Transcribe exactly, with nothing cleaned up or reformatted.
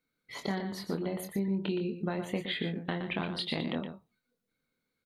stands for lesbian, gay, bisexual, and transgender.